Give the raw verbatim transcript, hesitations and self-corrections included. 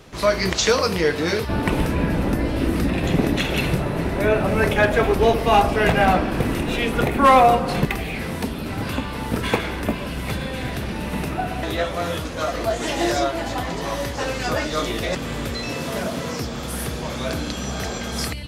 Fucking chilling here, dude. I'm gonna catch up with Lil Fox right now. She's the pro.